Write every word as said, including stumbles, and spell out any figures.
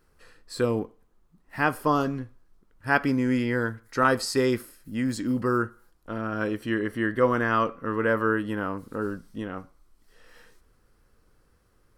So have fun. Happy New Year. Drive safe. Use Uber uh, if you're if you're going out or whatever, you know, or you know.